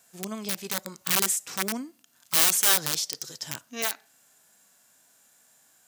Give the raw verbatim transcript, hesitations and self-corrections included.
Wohnung ja wiederum alles tun, außer Rechte Dritter. Ja.